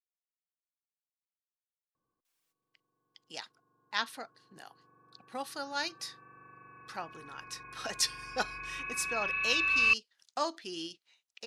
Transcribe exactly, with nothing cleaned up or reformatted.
Yeah. Afro, no. Aprophyllite? Probably not. But it's spelled A P O P